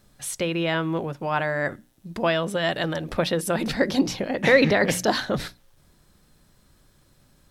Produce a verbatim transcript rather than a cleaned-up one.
stadium with water, boils it, and then pushes Zoidberg into it. Very dark stuff.